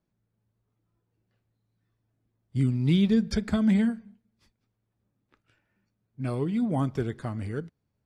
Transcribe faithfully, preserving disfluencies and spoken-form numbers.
You needed to come here? No, you wanted to come here.